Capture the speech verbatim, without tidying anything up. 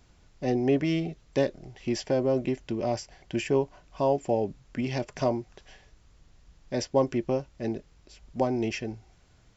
and maybe that's his farewell gift to us to show how far we have come as one people and one nation